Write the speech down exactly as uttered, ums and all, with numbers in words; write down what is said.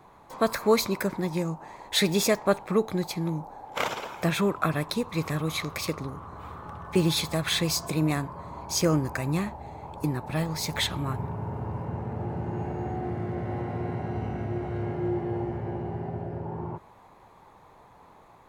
Подхвостников надел, шестьдесят подплуг натянул. Тажур араки приторочил к седлу. Пересчитав шесть стремян, сел на коня и направился к шаману.